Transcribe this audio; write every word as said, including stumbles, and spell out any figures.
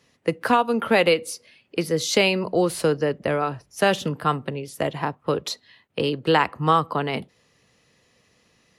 The carbon credits is a shame also that there are certain companies that have put a black mark on it.